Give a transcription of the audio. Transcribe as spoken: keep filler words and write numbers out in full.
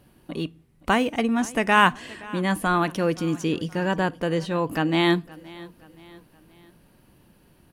いっぱいありましたが、皆さんは今日一日いかがだったでしょうかね。